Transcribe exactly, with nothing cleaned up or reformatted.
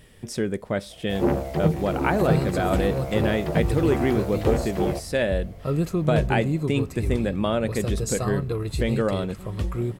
Answer the question of what I like about it, and I, I totally agree with what both of you said, but I think the thing that Monica just put her finger on